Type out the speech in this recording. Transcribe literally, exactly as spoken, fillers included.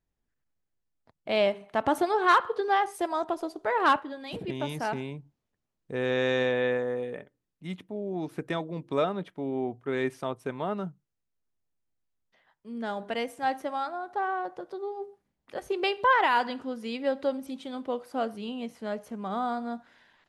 É, tá passando rápido, né? Essa semana passou super rápido, nem vi Sim, passar. sim. É... E, tipo, você tem algum plano, tipo, pra esse final de semana? Não, para esse final de semana tá, tá tudo assim bem parado, inclusive. Eu tô me sentindo um pouco sozinha esse final de semana.